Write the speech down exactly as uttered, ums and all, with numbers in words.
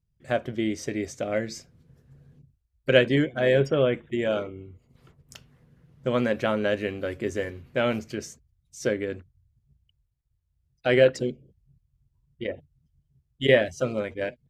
have to be City of Stars. But I do I also like the um the one that John Legend like is in. That one's just so good. I got to yeah. Yeah, something like that.